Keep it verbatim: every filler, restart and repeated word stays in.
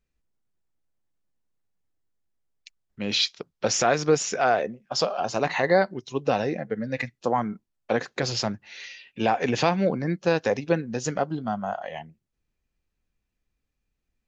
ماشي. طب بس عايز بس آه، يعني أس- اسالك حاجه وترد عليا، بما انك انت طبعا بقالك كذا سنه. لا، اللي فاهمه ان انت تقريبا لازم قبل ما, ما يعني